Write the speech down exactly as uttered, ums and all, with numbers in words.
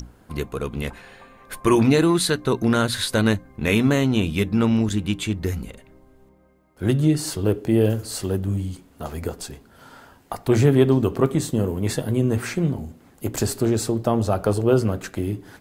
pravděpodobně. V průměru se to u nás stane nejméně jednomu řidiči denně. Lidi slepě sledují navigaci. A to, že vědou do protisměru, oni se ani nevšimnou. I přesto, že jsou tam zákazové značky,